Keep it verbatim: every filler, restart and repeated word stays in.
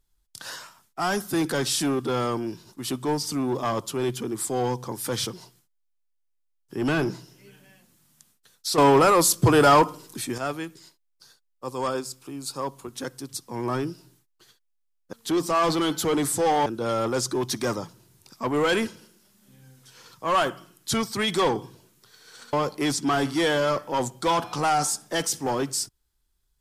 I think I should, um, we should go through our twenty twenty-four confession. Amen. Amen. So let us pull it out if you have it. Otherwise, please help project it online. two thousand twenty-four, and uh, let's go together. Are we ready? Yeah. All right, two, three, go. It's my year of God-class exploits.